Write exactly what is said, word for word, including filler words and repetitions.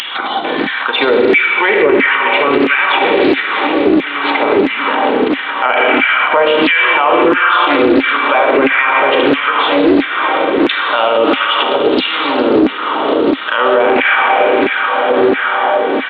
Because you're a great one. Alright, question how to pursue backwards question pursue. Um, Alright.